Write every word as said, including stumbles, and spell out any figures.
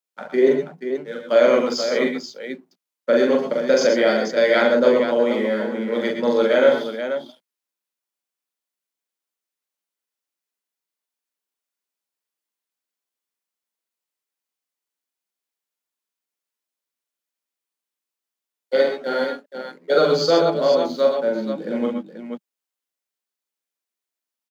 فين؟ القاهرة للصعيد. فدي نقطة تحتسب يعني، سيجعلنا دولة قوية يعني من وجهة نظري أنا. كده بالظبط، اه بالظبط. الم- الم-